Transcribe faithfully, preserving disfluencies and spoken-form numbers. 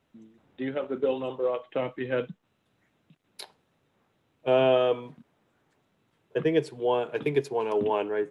Do you have the bill number off the top of your head? Um, I think it's one. I think it's one oh one, right?